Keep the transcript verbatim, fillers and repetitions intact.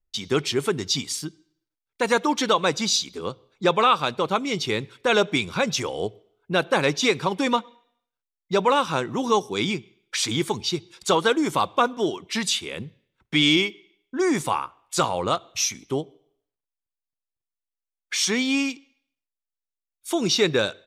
喜得职分的祭司。大家都知道麦基喜德，亚伯拉罕到他面前带了饼和酒，那带来健康，对吗？亚伯拉罕如何回应？十一奉献早在律法颁布之前，比律法早了许多。十一奉献的